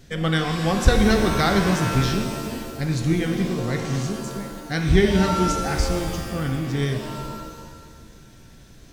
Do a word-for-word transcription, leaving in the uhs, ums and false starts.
And on one side you have a guy who has a vision and is doing everything for the right reasons, and here you have this asshole entrepreneur